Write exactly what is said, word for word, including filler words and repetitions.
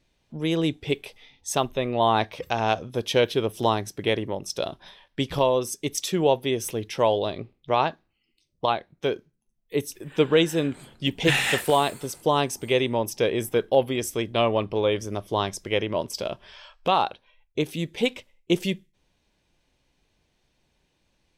really pick something like uh, The Church of the Flying Spaghetti Monster, because it's too obviously trolling, right? Like, the it's the reason you pick the fly this flying spaghetti monster is that obviously no one believes in the flying spaghetti monster. But if you pick if you